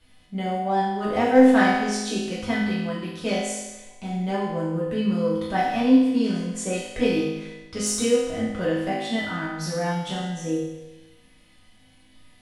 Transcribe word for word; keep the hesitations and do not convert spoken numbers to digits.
No one would ever find his cheek a tempting one to kiss, and no one would be moved by any feeling save pity to stoop and put affectionate arms around Jonesy.